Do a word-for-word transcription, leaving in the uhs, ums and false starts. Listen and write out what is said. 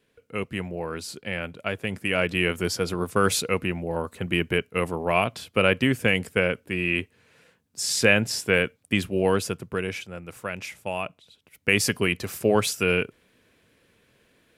opium wars, and I think the idea of this as a reverse opium war can be a bit overwrought. But I do think that the sense that these wars that the British and then the French fought basically to force the